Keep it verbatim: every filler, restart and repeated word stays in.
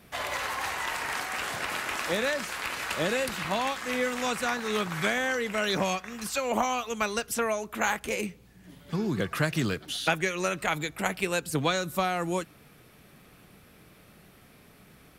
It is. It is hot here in Los Angeles. Very, very hot. It's so hot that my lips are all cracky. Oh, we got cracky lips. I've got a little. I've got cracky lips. The wildfire. What?